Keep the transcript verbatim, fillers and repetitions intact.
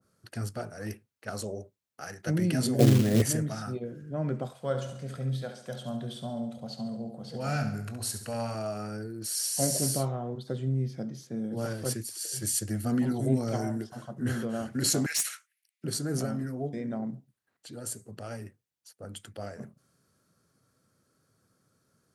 quinze balles, allez, quinze euros. Allez, tu as payé Oui, quinze mais euros, même mais c'est même pas si, heu, non, mais parfois, je trouve que les frais universitaires sont à deux cents ou trois cents euros, quoi, c'est Ouais, pas mais bon, c'est pas, heu, quand on c compare à aux États-Unis, ça d c'est Ouais, parfois c'est c'est c'est des vingt mille trente euros, mille, heu, quarante, le cinquante le mille dollars, le tu vois? semestre. Le semestre, vingt Ouais, mille c'est euros. énorme. Tu vois, c'est pas pareil. C'est pas du tout pareil.